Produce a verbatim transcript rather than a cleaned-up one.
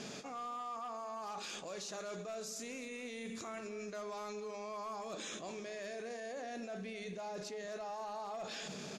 ओ शरबसी खंड वांगू मेरे नबी दा चेहरा